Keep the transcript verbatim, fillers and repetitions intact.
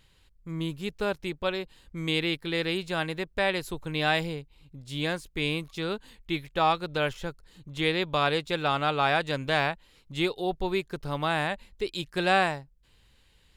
मिगी धरती पर मेरे इक्कले रेही जाने दे भैड़े सुखने आए हे जि'यां स्पेन च टिकटॉक दर्शक जेह्दे बारे च लाना लाया जंदा ऐ जे ओह् भविक्ख थमां ऐ ते इक्कला ऐ।